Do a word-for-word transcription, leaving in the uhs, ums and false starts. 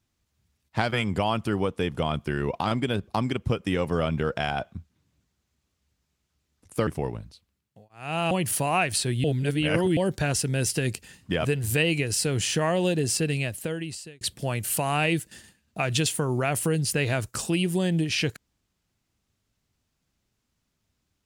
having gone through what they've gone through, I'm gonna I'm gonna put the over under at thirty-four wins. Wow, point five. So you're yeah. more pessimistic yep. than Vegas. So Charlotte is sitting at thirty-six point five. Uh, just for reference, they have Cleveland, Chicago.